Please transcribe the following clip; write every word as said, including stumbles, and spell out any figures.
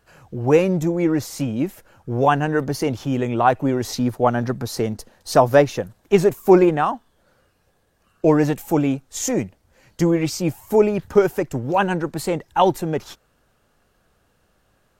When do we receive one hundred percent healing like we receive one hundred percent salvation? Is it fully now? Or is it fully soon? Do we receive fully perfect one hundred percent ultimate healing?